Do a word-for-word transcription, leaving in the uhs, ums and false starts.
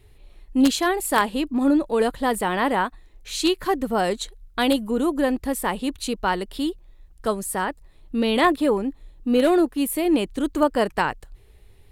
निशाण साहिब म्हणून ओळखला जाणारा शीख ध्वज आणि गुरु ग्रंथ साहिबची पालखी कंसात मेणा घेऊन मिरवणुकीचे नेतृत्व करतात.